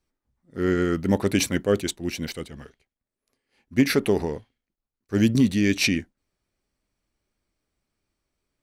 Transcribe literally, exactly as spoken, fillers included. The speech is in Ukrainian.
Демократичної партії Сполучених Штатів Америки. Більше того, провідні діячі